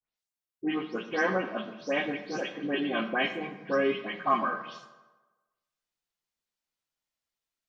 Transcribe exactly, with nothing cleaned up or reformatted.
He was the chairman of the Standing Senate Committee on Banking, Trade, and Commerce.